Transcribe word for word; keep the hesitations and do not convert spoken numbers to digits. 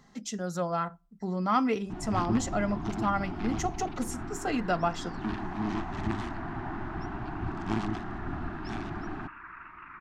için özel olarak bulunan ve eğitim almış arama kurtarma ekibinin çok çok kısıtlı sayıda başladı.